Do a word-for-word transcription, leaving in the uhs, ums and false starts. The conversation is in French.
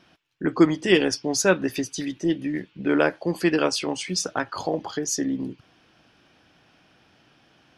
Le comité est responsable des festivités du de la Confédération suisse à Cran-Près-Séligny.